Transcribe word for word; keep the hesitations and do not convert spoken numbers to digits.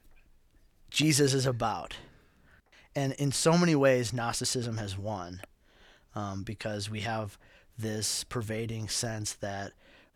Jesus is about. And in so many ways, Gnosticism has won um, because we have this pervading sense that